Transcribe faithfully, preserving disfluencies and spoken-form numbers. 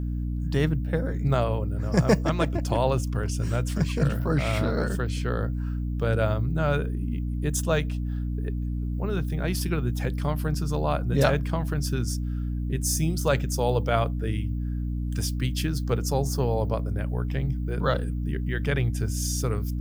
David Perry. No, no, no. I'm, I'm like the tallest person. That's for sure. for uh, sure. For sure. But um, no, it's like one of the things, I used to go to the TED conferences a lot. And the yeah. TED conferences, it seems like it's all about the the speeches, but it's also all about the networking. The, right. You're, you're getting to sort of